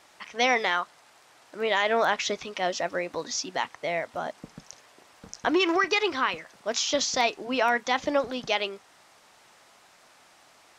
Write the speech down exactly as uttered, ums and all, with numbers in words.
back there now. I mean, I don't actually think I was ever able to see back there, but I mean, we're getting higher. Let's just say we are definitely getting